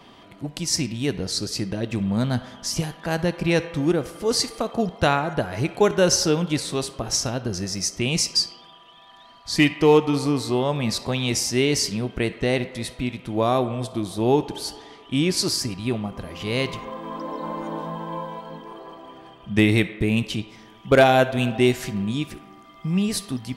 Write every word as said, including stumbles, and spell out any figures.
O que seria da sociedade humana se a cada criatura fosse facultada a recordação de suas passadas existências? Se todos os homens conhecessem o pretérito espiritual uns dos outros, isso seria uma tragédia. De repente, brado indefinível, misto de